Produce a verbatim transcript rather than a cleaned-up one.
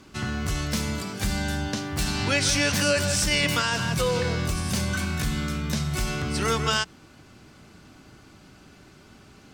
Wish you could see my thoughts through my